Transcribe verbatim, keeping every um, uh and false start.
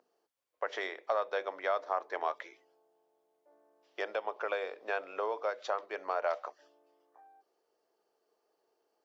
പക്ഷേ അത് അദ്ദേഹം യാഥാർത്ഥ്യമാക്കി. എൻ്റെ മക്കളെ ഞാൻ ലോക ചാമ്പ്യന്മാരാക്കും.